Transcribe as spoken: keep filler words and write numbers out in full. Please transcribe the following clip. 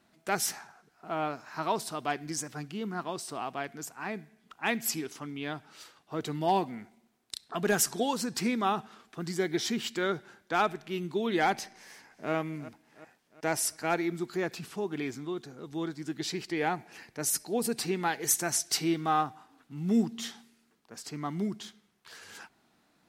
das äh, herauszuarbeiten, dieses Evangelium herauszuarbeiten, ist ein, ein Ziel von mir heute Morgen. Aber das große Thema von dieser Geschichte, David gegen Goliath, ähm, das gerade eben so kreativ vorgelesen wird, wurde, diese Geschichte, ja, das große Thema ist das Thema Mut. Das Thema Mut.